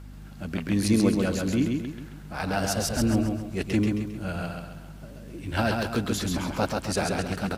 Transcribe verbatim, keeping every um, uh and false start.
بالبنزين والجازولين على أساس أنه يتم إنهاء التكدس في محطات الاتزاع التي كانت